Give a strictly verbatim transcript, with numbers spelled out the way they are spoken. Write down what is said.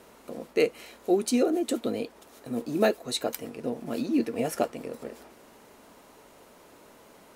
と思って、うちはね、ちょっとね、あのいいマイク欲しかったんやけど、まあいい言うても安かったんやけど、これ。